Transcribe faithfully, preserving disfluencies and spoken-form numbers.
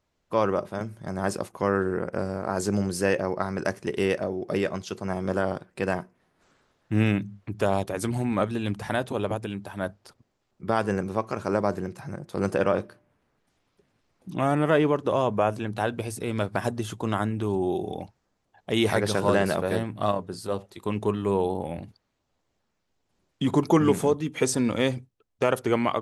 افكار بقى، فاهم يعني، عايز افكار آه، اعزمهم ازاي او اعمل اكل ايه او اي انشطة نعملها كده يعني. امم انت هتعزمهم قبل الامتحانات ولا بعد الامتحانات؟ بعد اللي بفكر اخليها بعد الامتحانات، ولا انت ايه رأيك؟ انا رايي برضه اه بعد الامتحانات، بحيث ايه ما ما حدش يكون عنده اي حاجة حاجه شغلانة خالص، او كده. فاهم؟ اه بالظبط، يكون كله يكون كله م- م. فاضي، بحيث انه ايه تعرف تجمع